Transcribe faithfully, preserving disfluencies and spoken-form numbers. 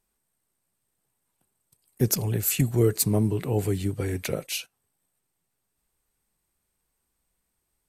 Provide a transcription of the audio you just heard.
It's only a few words mumbled over you by a judge.